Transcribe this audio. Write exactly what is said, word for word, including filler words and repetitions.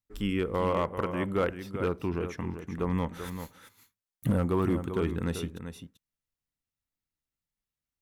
а, продвигать, да, тоже, о чем давно, давно говорю и пытаюсь доносить.